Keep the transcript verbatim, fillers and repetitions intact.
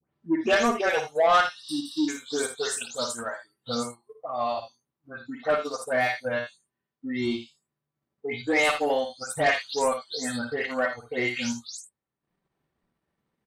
you're generally going to want to choose to search and subdirect. So um, because of the fact that the example, the textbooks, and the paper replications